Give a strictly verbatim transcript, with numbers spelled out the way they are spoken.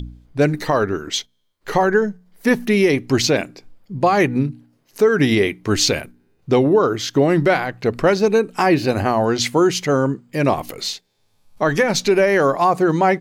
than Carter's. Carter, fifty-eight percent. Biden, thirty-eight percent. The worst going back to President Eisenhower's first term in office. Our guests today are author Mike